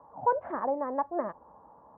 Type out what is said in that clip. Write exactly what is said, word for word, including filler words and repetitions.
ค้นหาอะไรนานนักหนา